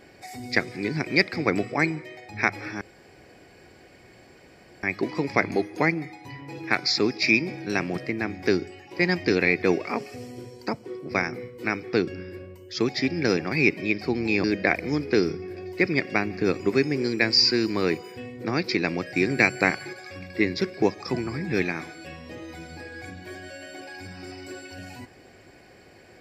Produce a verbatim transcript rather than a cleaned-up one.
Chẳng những hạng nhất không phải Mục Oanh, hạng hai cũng không phải Mục Oanh. Hạng số chín là một tên nam tử. Tên nam tử này đầu óc, tóc vàng. Nam tử số chín lời nói hiển nhiên không nhiều. Từ đại ngôn tử tiếp nhận ban thưởng đối với Minh Ngưng đan sư mời, nói chỉ là một tiếng đa tạ, liền rút cuộc không nói lời nào.